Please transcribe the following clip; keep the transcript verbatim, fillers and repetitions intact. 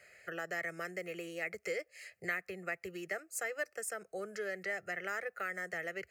பொருளாதார மந்த நிலையை அடுத்து நாட்டின் வட்டி வீதம் சைபர் தசம் ஒன்று என்ற வரலாறு காணாத அளவிற்கு